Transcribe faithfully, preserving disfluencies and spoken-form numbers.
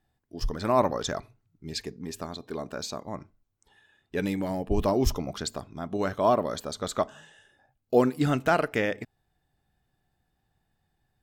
uskomisen arvoisia, mistä tahansa tilanteessa on. Ja niin vaan puhutaan uskomuksesta, mä en puhu ehkä arvoista, koska on ihan tärkeä